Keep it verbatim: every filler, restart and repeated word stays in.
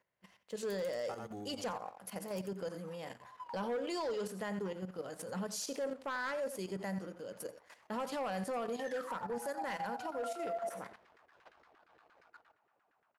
就是一脚踩在一个格子里面，然后六又是单独的一个格子，然后七跟八又是一个单独的格子，然后跳完了之后你还得反过身来，然后跳回去，是吧？